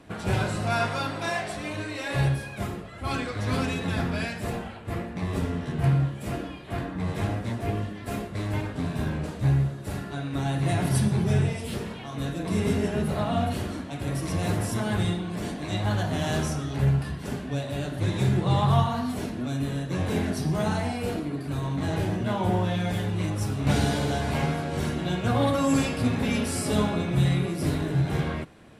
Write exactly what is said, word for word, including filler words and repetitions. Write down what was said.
Just haven't met you yet. Finally got joined in that bed. I might have to wait. I'll never give up. I guess it's half the timing and the other half's the luck. Wherever you are, whenever it's right, you come out of nowhere and into my life. And I know that we can be so amazing.